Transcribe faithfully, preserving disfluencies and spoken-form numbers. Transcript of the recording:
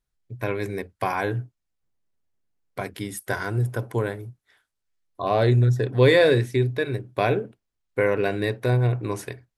Tal vez Nepal, Pakistán está por ahí. Ay, no sé. Voy a decirte Nepal, pero la neta, no sé.